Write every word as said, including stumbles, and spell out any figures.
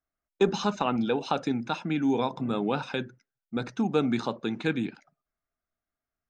ابحث عن لوحة تحمل رقم واحد مكتوبا بخط كبير.